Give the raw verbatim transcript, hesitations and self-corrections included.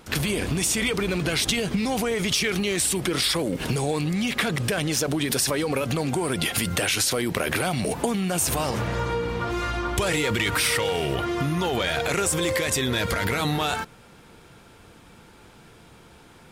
Кве на «Серебряном дожде» новое вечернее супершоу. Но он никогда не забудет о своем родном городе, ведь даже свою программу он назвал «Поребрик Шоу». Новая развлекательная программа